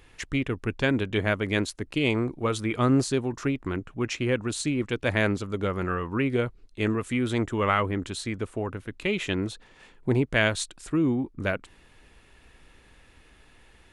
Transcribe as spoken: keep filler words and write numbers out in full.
which Peter pretended to have against the king was the uncivil treatment which he had received at the hands of the governor of Riga in refusing to allow him to see the fortifications when he passed through that